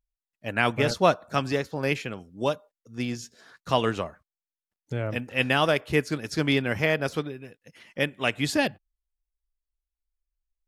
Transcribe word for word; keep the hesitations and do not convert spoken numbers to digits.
And now guess right. what? Comes the explanation of what these colors are. Yeah. And and now that kid's gonna it's gonna be in their head. And that's what it, and like you said,